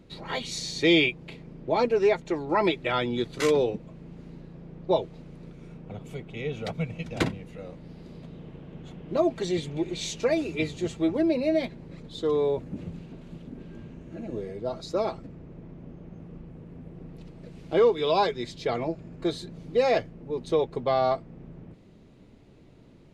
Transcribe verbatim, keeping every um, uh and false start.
Christ's sake, why do they have to ram it down your throat? Whoa. I don't think he is ramming it down your throat. No, because he's, he's straight, he's just with women, isn't he? So, anyway, that's that. I hope you like this channel, because, yeah, we'll talk about